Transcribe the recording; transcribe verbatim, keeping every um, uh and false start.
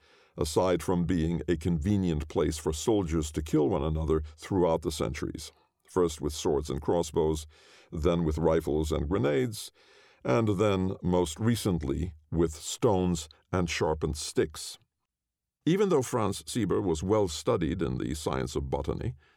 aside from being a convenient place for soldiers to kill one another throughout the centuries, first with swords and crossbows, then with rifles and grenades, and then, most recently, with stones and sharpened sticks. Even though Franz Sieber was well studied in the science of botany,